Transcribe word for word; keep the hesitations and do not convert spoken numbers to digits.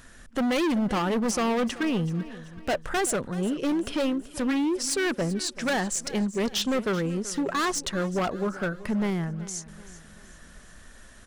The maiden thought it was all a dream, but presently in came three servants dressed in rich liveries, who asked her what were her commands.